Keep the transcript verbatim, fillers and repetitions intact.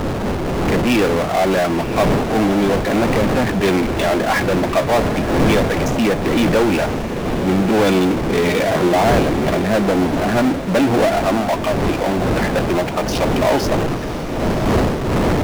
كبير على مقر أممي، وكأنك تخدم يعني أحد المقرات الأممية الرئيسية في أي دولة من دول العالم. يعني هذا من أهم بل هو أهم مقر في الأمم المتحدة في منطقة الشرق الأوسط.